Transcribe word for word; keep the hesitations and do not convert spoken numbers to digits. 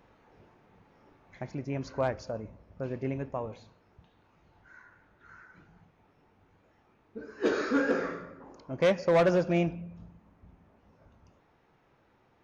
actually G M squared, sorry, because we're dealing with powers. Okay, so what does this mean?